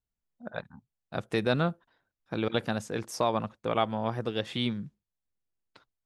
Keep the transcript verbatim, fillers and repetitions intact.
ابتدي انا. خلي بالك انا اسئلتي صعبة، انا كنت بلعب مع واحد غشيم.